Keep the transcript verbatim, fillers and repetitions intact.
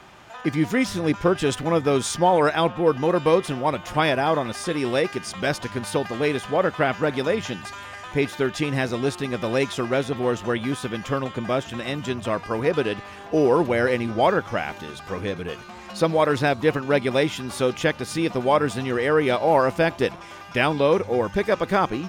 If you've recently purchased one of those smaller outboard motorboats and want to try it out on a city lake, it's best to consult the latest watercraft regulations. Page thirteen has a listing of the lakes or reservoirs where use of internal combustion engines are prohibited or where any watercraft is prohibited. Some waters have different regulations, so check to see if the waters in your area are affected. Download or pick up a copy